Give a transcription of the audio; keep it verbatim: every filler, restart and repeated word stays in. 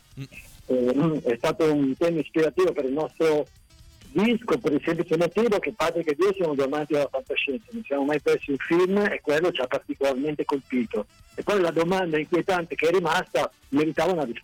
Mm. Eh, è stato un tema ispirativo per il nostro disco, per il semplice motivo che Patrick e io siamo due amanti della fantascienza, non siamo mai persi un film e quello ci ha particolarmente colpito. E poi la domanda inquietante che è rimasta meritava una risposta.